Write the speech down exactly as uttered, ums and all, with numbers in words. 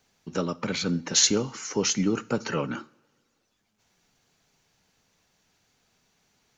de la presentació fos llur patrona.